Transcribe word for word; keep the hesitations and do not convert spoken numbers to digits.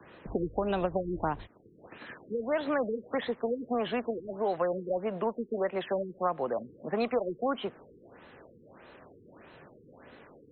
телефонного звонка. Задержанный двадцатишестилетний житель Азова, ему грозит до пяти лет лишения свободы. За не первый случай